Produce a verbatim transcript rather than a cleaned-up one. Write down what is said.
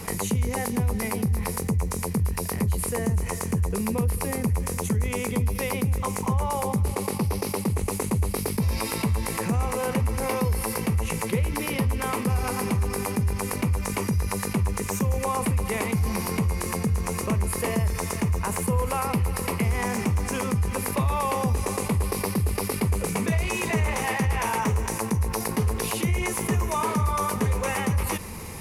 and she had no name. And she said the most intriguing thing of all. Covered in pearls, she gave me a number. So was the game, but instead I saw love into the fall. Baby, she's the one.